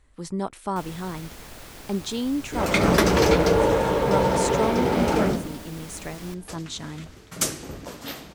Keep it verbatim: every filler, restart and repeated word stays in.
was not far behind, and Jean trudged on, growing strong and growthy in the Australian sunshine.